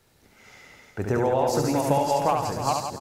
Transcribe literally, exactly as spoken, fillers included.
But there will also be false prophets